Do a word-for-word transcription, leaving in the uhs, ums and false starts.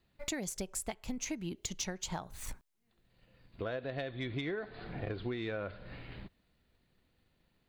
characteristics that contribute to church health. Glad to have you here as we uh,